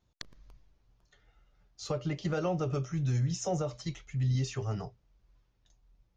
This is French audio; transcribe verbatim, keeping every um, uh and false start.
Soit l'équivalent d'un peu plus de huit cents articles publiés sur un an.